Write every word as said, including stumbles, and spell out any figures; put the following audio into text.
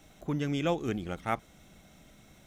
คุณยังมีโรคอื่นอีกเหรอครับ